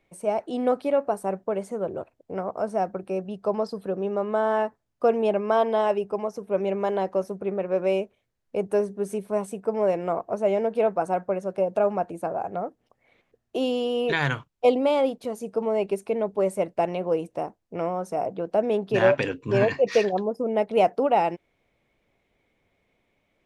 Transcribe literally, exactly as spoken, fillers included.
sea, y no quiero pasar por ese dolor, ¿no? O sea, porque vi cómo sufrió mi mamá con mi hermana, vi cómo sufrió mi hermana con su primer bebé, entonces pues sí fue así como de no, o sea, yo no quiero pasar por eso, quedé traumatizada, ¿no? Y Claro. él me ha dicho así como de que es que no puede ser tan egoísta, ¿no? O sea, yo también Nada, quiero, pero quiero que tengamos una criatura,